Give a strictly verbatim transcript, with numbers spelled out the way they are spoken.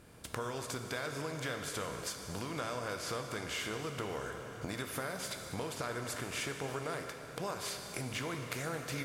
Pearls to dazzling gemstones, Blue Nile has something she'll adore. Need it fast? Most items can ship overnight. Plus, enjoy guaranteed